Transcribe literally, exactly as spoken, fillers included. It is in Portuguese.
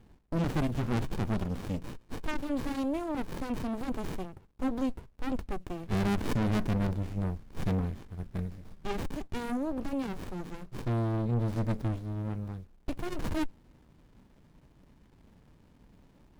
Uma feira de terror por conta do Fito. Páginas em mil novecentos e noventa e cinco. Público ponto pt. Era a pessoa exatamente do jornal. Tem mais, não apenas isso. Este é o Hugo Daniel Souza. Foi um dos editores do online. E quando foi